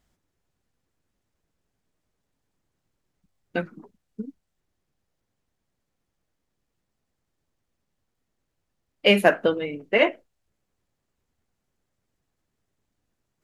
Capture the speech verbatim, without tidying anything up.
Ajá. Exactamente.